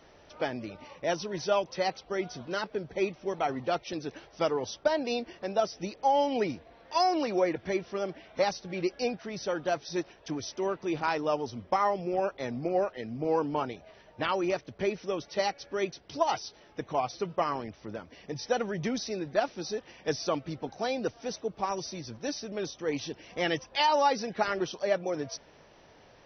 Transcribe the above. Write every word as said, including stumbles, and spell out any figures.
spending. As a result, tax breaks have not been paid for by reductions in federal spending, and thus the only only way to pay for them has to be to increase our deficit to historically high levels and borrow more and more and more money. Now we have to pay for those tax breaks plus the cost of borrowing for them. Instead of reducing the deficit, as some people claim, the fiscal policies of this administration and its allies in Congress will add more than